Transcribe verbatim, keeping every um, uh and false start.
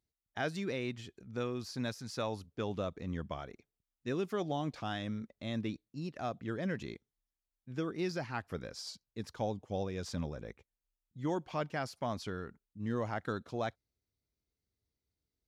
As you age, those senescent cells build up in your body. They live for a long time and they eat up your energy. There is a hack for this. It's called Qualia Senolytic. Your podcast sponsor, Neurohacker, collects